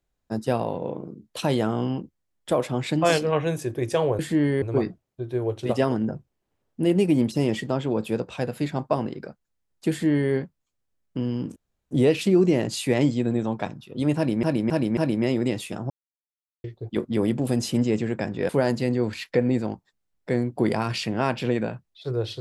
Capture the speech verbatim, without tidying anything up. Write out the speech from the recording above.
呃，叫太阳照常升发现正起，常升起，对姜文的嘛，对对对，我知道。对姜文的。那那个影片也是当时我觉得拍的非常棒的一个，就是嗯，也是有点悬疑的那种感觉，因为它里面它里面它里面它里面有点玄幻，对对，有有一部分情节就是感觉突然间就是跟那种跟鬼啊神啊之类的。是的，是。